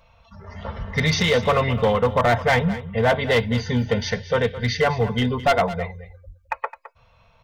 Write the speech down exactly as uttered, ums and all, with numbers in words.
Krisi ekonomiko orokorraz gain, hedabideek bizi duten sektore krisian murgilduta gaude.